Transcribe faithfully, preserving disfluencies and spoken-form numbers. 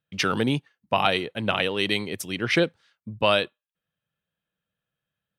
Germany by annihilating its leadership. But